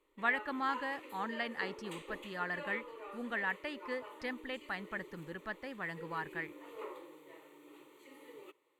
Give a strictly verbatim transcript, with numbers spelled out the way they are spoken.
வழக்கமாக, online ID உற்பத்தியாளர்கள் உங்கள் அட்டைக்கு டெம்ப்ளேட் பயன்படுத்தும் விருப்பத்தை வழங்குவார்கள்.